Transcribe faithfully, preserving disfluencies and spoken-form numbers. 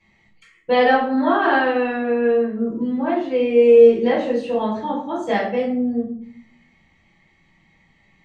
Bah, alors moi, heu, m moi j'ai là je suis rentrée en France il y a à peine